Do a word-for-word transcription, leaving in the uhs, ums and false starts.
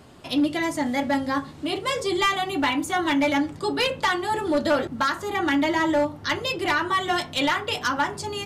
ఎన్నికల సందర్భంగా నిర్మల్ జిల్లాలోని బైంసా మండలం కుబేర్ తన్నూరు ముదోల్ బాసర మండలాల్లో అన్ని గ్రామాల్లో ఎలాంటి అవాంఛనీయ